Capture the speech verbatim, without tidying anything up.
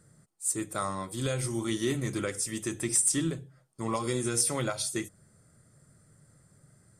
C'est un village ouvrier né de l'activité textile, dont l'organisation et l'architecture